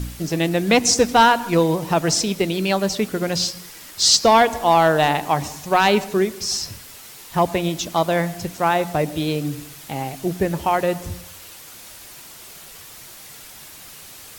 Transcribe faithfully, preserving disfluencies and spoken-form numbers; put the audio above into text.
And in the midst of that, you'll have received an email this week. We're going to start our uh, our Thrive groups, helping each other to thrive by being uh, open-hearted,